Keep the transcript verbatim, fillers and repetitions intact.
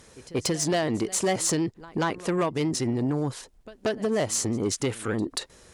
It has learned its lesson, like the robins in the north, but the lesson is different.